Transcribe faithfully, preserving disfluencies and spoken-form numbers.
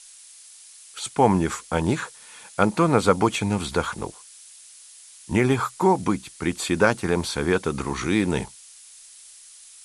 Вспомнив о них, Антон озабоченно вздохнул. Нелегко быть председателем совета дружины.